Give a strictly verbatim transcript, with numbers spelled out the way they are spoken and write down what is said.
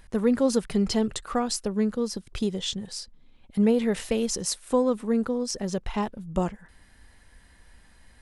The wrinkles of contempt crossed the wrinkles of peevishness, and made her face as full of wrinkles as a pat of butter.